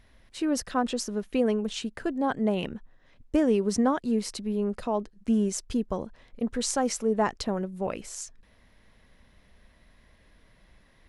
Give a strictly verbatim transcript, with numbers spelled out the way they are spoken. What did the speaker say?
She was conscious of a feeling which she could not name. Billy was not used to being called "these people" in precisely that tone of voice.